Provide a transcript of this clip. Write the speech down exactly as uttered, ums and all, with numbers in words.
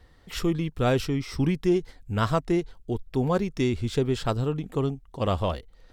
শৈলী প্রায়শই সুরিতে, নাহাতে ও তোমারিতে হিসাবে সাধারণীকরণ করা হয়।